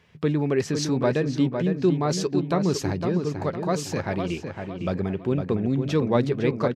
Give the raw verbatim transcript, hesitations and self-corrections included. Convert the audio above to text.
perlu memeriksa suhu badan di pintu masuk utama sahaja berkuat kuasa hari ini. Bagaimanapun, pengunjung wajib rekod